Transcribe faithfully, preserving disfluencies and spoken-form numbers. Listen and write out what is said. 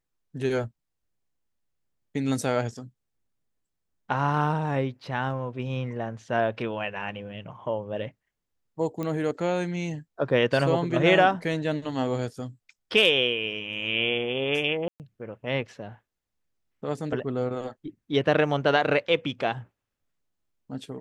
Ya, Vinland Saga es esto. Ay, chamo, Vinland Saga, qué buen anime, no, hombre. Boku no Hero Academy, Ok, esto no es Boku no Zombieland, Hero. Kenjan no Mago es esto. ¿Qué? Pero hexa. Está bastante Vale. cool, la verdad. Y y esta remontada re épica. Macho,